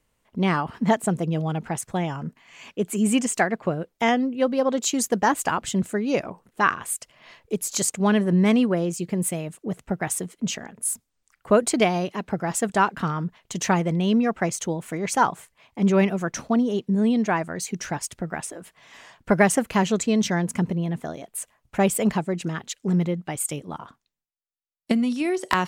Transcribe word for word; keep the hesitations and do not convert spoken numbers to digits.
Now, that's something you'll want to press play on. It's easy to start a quote, and you'll be able to choose the best option for you, fast. It's just one of the many ways you can save with Progressive Insurance. Quote today at Progressive dot com to try the Name Your Price tool for yourself and join over twenty-eight million drivers who trust Progressive. Progressive Casualty Insurance Company and Affiliates. Price and coverage match limited by state law. In the years after